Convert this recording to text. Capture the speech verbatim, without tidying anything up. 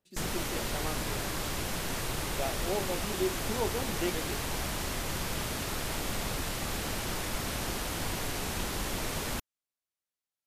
bir sıkıntı yaşamaz diyor. Yani orada bir program bekliyor.